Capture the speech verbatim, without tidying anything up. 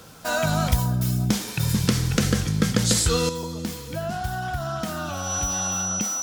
So love,